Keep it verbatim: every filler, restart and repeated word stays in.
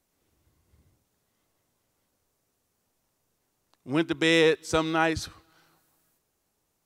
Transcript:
Went to bed some nights